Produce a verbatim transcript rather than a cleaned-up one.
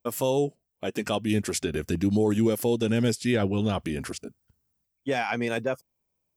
U F O, I think I'll be interested. If they do more U F O than M S G, I will not be interested. Yeah, I mean, I definitely